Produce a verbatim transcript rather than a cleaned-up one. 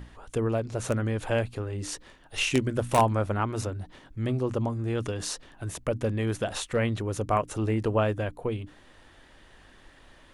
the relentless enemy of Hercules, assuming the form of an Amazon, mingled among the others and spread the news that a stranger was about to lead away their queen.